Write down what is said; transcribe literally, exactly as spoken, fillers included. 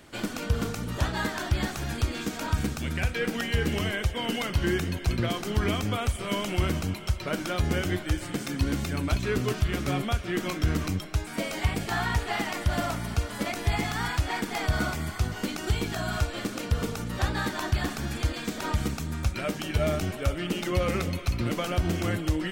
Pas de la vérité, si c'est monsieur, marcher gauche, rien va marcher quand même. C'est l'exo, c'est l'exo, c'est Théo, c'est Théo. Du frido, du frido, dans l'ambiance, c'est les champs. La villa, la vinidole, mais pas là pour moi, nourrir.